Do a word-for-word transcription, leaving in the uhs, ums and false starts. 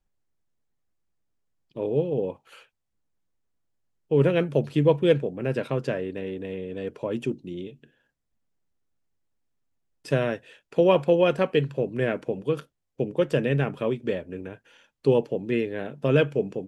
โอ้โอ้ถ้างั้นผมคิดว่าเพื่อนผมมันน่าจะเข้าใจในในในพอยต์จุดนี้ ใช่เพราะว่าเพราะว่าถ้าเป็นผมเนี่ยผมก็ผมก็จะแนะนำเขาอีกแบบหนึ่งนะตัวผมเองอะตอนแรกผมผม